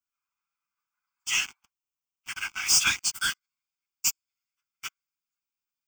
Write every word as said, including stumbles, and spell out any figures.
Again, give it a nice tight screw.